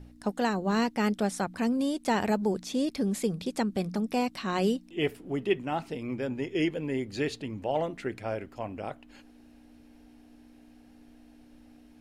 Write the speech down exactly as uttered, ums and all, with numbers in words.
เขากล่าวว่าการตรวจสอบครั้งนี้จะระบุชี้ถึงสิ่งที่จำเป็นต้องแก้ไข If we did nothing, then the, even the existing voluntary code of conduct